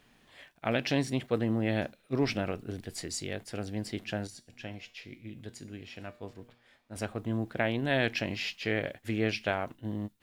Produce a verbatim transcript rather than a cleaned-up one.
ale część z nich podejmuje różne decyzje. Coraz więcej część, część decyduje się na powrót na zachodnią Ukrainę, część wyjeżdża